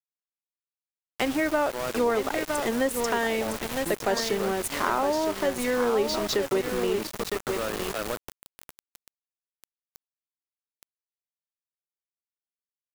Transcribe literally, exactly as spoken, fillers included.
and hear about your life. And this time, the question was, how has your relationship with me?